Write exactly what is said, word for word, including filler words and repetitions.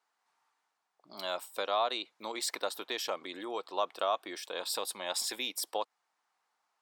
Ferrari, nu, izskatās, tur tiešām bija ļoti labi trāpījuši tajā saucamajā sweet spot.